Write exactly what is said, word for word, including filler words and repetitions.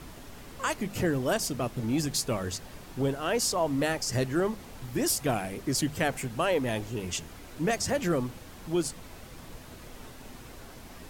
I could care less about the music stars. When I saw Max Headroom, this guy is who captured my imagination. Max Headroom was